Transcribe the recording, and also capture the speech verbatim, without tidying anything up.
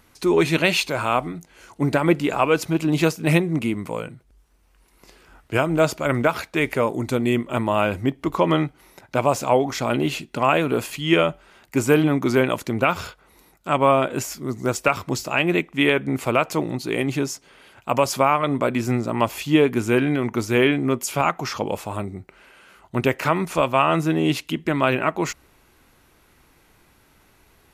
historische Rechte haben und damit die Arbeitsmittel nicht aus den Händen geben wollen. Wir haben das bei einem Dachdeckerunternehmen einmal mitbekommen. Da war es augenscheinlich drei oder vier Gesellinnen und Gesellen auf dem Dach, aber es, das Dach musste eingedeckt werden, Verlattung und so ähnliches. Aber es waren bei diesen, sagen wir mal, vier Gesellinnen und Gesellen nur zwei Akkuschrauber vorhanden. Und der Kampf war wahnsinnig, gib mir mal den Akkuschrauber.